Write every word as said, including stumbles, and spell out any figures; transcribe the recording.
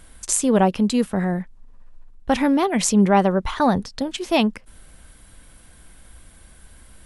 to see what I can do for her. But her manner seemed rather repellent, don't you think?